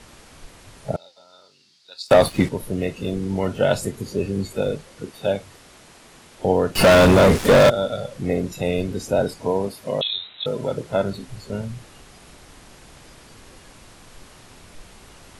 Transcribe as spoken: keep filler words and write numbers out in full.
um, that stops people from making more drastic decisions that protect or try and like uh, maintain the status quo as far as the weather patterns are concerned.